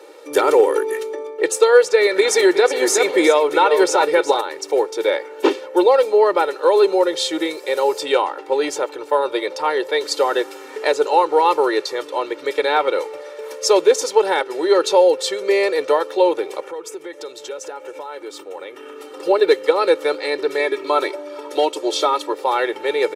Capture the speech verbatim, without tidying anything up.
dot org. It's Thursday, and these are your W C P O Not on Your Side headlines for today. We're learning more about an early morning shooting in O T R. Police have confirmed the entire thing started as an armed robbery attempt on McMicken Avenue. So this is what happened. We are told two men in dark clothing approached the victims just after five this morning, pointed a gun at them, and demanded money. Multiple shots were fired, and many of